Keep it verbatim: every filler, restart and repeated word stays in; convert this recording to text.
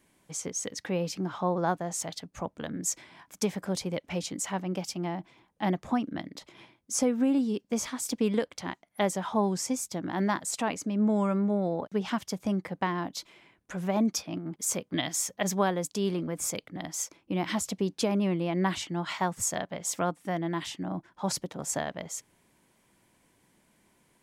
It's, it's, it's creating a whole other set of problems, the difficulty that patients have in getting a, an appointment. So really, this has to be looked at as a whole system, and that strikes me more and more. We have to think about preventing sickness as well as dealing with sickness. You know, it has to be genuinely a national health service rather than a national hospital service.